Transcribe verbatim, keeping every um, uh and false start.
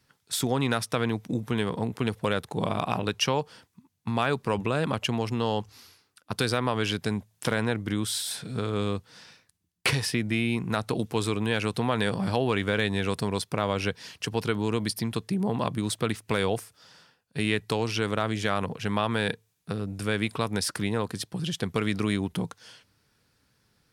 sú oni nastavení úplne, úplne v poriadku, ale čo majú problém a čo možno, a to je zaujímavé, že ten tréner Bruce uh, Cassidy na to upozorňuje, že o tom aj hovorí verejne, že o tom rozpráva, že čo potrebujú robiť s týmto tímom, aby uspeli v play-off, je to, že vraví, že áno, že máme dve výkladné skrine, keď si pozrieš ten prvý, druhý útok,